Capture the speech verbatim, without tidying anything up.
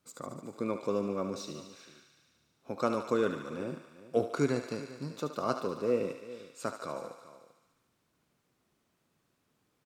ですか。僕の子供がもし他の子よりもね遅れて、ね、ちょっと後でサッカーを